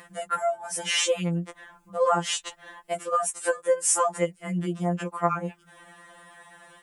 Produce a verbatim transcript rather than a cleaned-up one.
The girl was ashamed, blushed, at last felt insulted, and began to cry.